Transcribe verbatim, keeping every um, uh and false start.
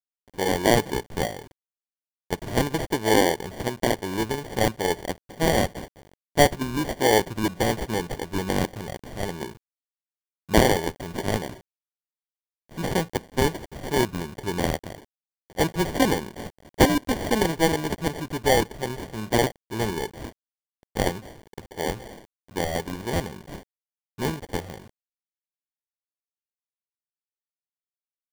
for a larger prize. To canvass the world and print out living samples of plants thought to be useful to the advancement of the American economy. Mao was in China. He sent the first soybean to America, and persimmons, only persimmons are in this country today comes from that lineage. And, of course, there are these lemons, named for him.